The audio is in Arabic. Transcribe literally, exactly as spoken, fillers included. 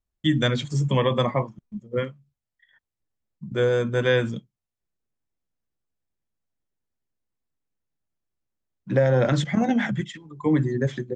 اكيد ده انا شفته ست مرات، ده انا حافظه، انت فاهم. ده ده لازم. لا لا لا، انا سبحان الله انا ما حبيتش يوجا كوميدي ده في الله.